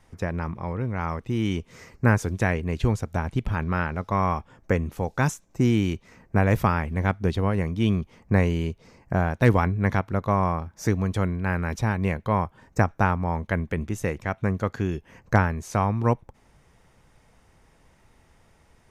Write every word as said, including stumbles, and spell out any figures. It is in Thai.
จะนำเอาเรื่องราวที่น่าสนใจในช่วงสัปดาห์ที่ผ่านมาแล้วก็เป็นโฟกัสที่หลายๆฝ่ายนะครับโดยเฉพาะอย่างยิ่งในไต้หวันนะครับแล้วก็สื่อมวลชนนานาชาติเนี่ยก็จับตามองกันเป็นพิเศษครับนั่นก็คือการซ้อมรบ